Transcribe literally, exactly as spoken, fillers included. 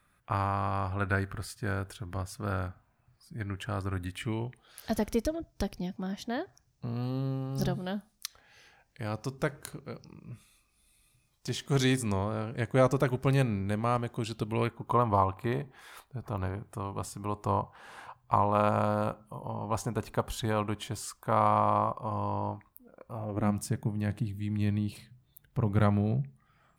a hledají prostě třeba své jednu část rodičů. A tak ty tomu tak nějak máš, ne? Mm, Zrovna. Já to tak... Těžko říct, no. Jako já to tak úplně nemám, jako že to bylo jako kolem války. To nevím, to asi bylo to. Ale o, vlastně teďka přijel do Česka o, v rámci jako v nějakých výměnných programů